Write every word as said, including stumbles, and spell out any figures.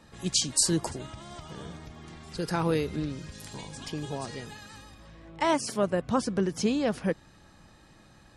一起吃苦，嗯，所以他会嗯哦听话这样。As for the possibility of her